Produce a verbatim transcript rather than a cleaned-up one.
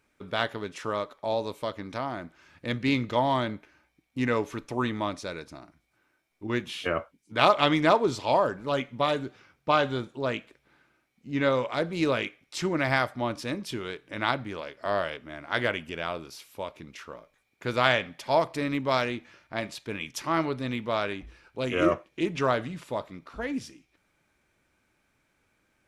the back of a truck all the fucking time and being gone, you know, for three months at a time, which yeah. that, I mean, that was hard. Like by the, by the, like, you know, I'd be like two and a half months into it and I'd be like, all right, man, I got to get out of this fucking truck. Cause I hadn't talked to anybody. I hadn't spent any time with anybody. Like yeah. it, it drive you fucking crazy.